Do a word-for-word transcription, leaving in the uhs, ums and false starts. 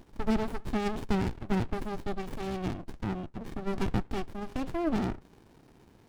So that is a change that, that business will be seeing, and I'm sure we'll get updates in the future.